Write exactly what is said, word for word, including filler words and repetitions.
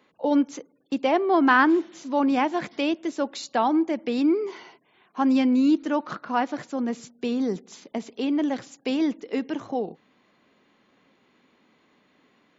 Und in dem Moment, wo ich einfach dort so gestanden bin, hatte ich einen Eindruck, einfach so ein Bild, ein innerliches Bild bekommen.